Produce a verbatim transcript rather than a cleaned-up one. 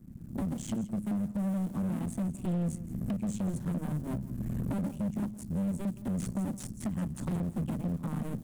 But she performed poorly on her S A Ts because she was hungover, or that he dropped music and sports to have time for getting high